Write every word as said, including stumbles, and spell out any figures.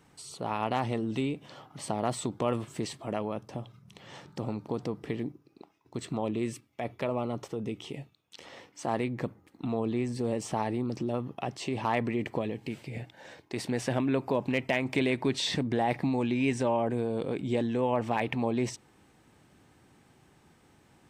सारा हेल्दी और सारा सुपर फिश भरा हुआ था। तो हमको तो फिर कुछ मौलीज पैक करवाना था। तो देखिए सारी मौलीज जो है सारी मतलब अच्छी हाई ब्रीड क्वालिटी की है। तो इसमें से हम लोग को अपने टैंक के लिए कुछ ब्लैक मौलीज और येलो और वाइट मौलीज